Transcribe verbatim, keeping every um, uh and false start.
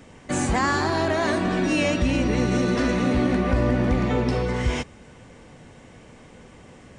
사랑 얘기를